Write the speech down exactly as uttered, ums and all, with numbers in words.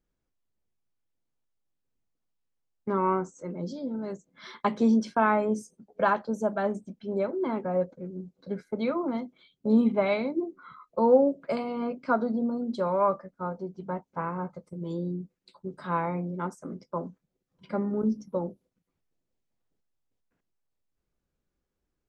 Nossa, imagina mesmo. Aqui a gente faz pratos à base de pinhão, né, agora pro, pro frio, né, no inverno, ou é, caldo de mandioca, caldo de batata também, com carne. Nossa, muito bom. Fica muito bom.